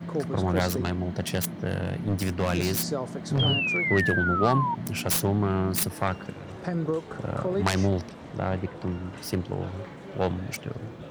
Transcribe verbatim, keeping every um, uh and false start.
Pomagați mai mult acest individualism. Uite, un om își asumă să facă mai mult, da, decât un simplu om, nu știu,